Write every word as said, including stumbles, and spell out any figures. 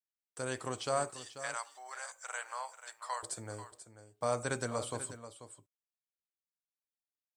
Tra i crociati era pure Renaud de Courtenay, padre della sua futura